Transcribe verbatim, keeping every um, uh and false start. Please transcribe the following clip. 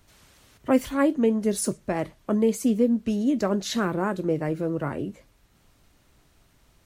Roedd rhaid mynd i'r swper, ond nes i ddim byd ond siarad, meddai fy ngwraig.